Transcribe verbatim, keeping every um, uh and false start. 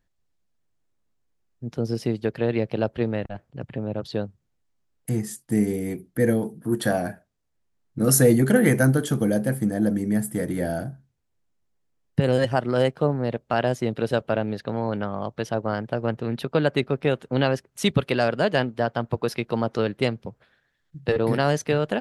Entonces sí, yo creería que la primera, la primera opción. Este, pero, pucha, no sé, yo creo que tanto chocolate al final a mí me hastiaría. Pero dejarlo de comer para siempre, o sea, para mí es como, no, pues aguanta, aguanta un chocolatico que ot- una vez, sí, porque la verdad ya, ya tampoco es que coma todo el tiempo, pero una Que- vez que otra,